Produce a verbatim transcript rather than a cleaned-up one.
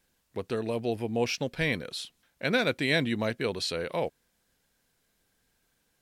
what their level of emotional pain is. And then at the end, you might be able to say, oh,